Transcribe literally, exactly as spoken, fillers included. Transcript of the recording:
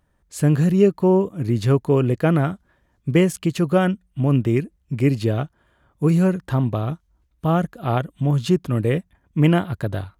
ᱥᱟᱸᱜᱷᱟᱨᱤᱭᱟᱹ ᱠᱚ ᱨᱤᱡᱷᱟᱹᱣ ᱠᱚ ᱞᱮᱠᱟᱱᱟᱜ ᱵᱮᱥ ᱠᱤᱪᱷᱩᱜᱟᱱ ᱢᱚᱱᱫᱤᱨ, ᱜᱤᱨᱡᱟᱹ, ᱩᱭᱦᱟᱹᱨ ᱛᱷᱟᱢᱵᱟ, ᱯᱟᱨᱠ ᱟᱨ ᱢᱚᱥᱡᱤᱫ ᱱᱚᱸᱰᱮ ᱢᱮᱱᱟᱜ ᱟᱠᱟᱫᱟ ᱾